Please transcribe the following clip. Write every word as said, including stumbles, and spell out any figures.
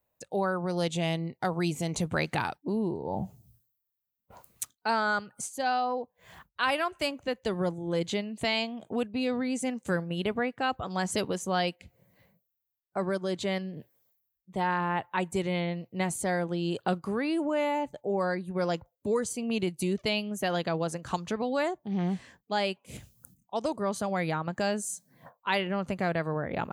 or religion a reason to break up? Ooh. Um, so I don't think that the religion thing would be a reason for me to break up unless it was like a religion that I didn't necessarily agree with, or you were like forcing me to do things that like I wasn't comfortable with. Mm-hmm. Like, although girls don't wear yarmulkes, I don't think I would ever wear a yarmulke.